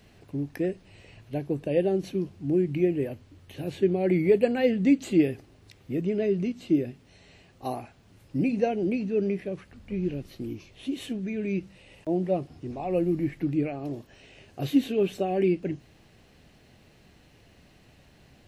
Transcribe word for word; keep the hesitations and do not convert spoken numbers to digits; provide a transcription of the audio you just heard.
Comunque racconteranno muy dire se mari jedna ediție, jedna ediție a nikdo, nikdo nechal študírať z nich. Si sú byli, onda málo ľudí študíralo, a si sú ostali pri